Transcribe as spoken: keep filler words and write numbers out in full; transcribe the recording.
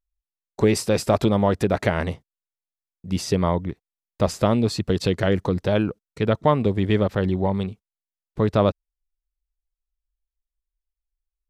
«Questa è stata una morte da cane», disse Mowgli, tastandosi per cercare il coltello che da quando viveva fra gli uomini portava